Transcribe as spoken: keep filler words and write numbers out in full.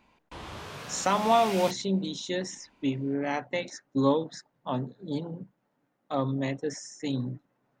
Someone washing dishes with latex gloves on in a metal sink.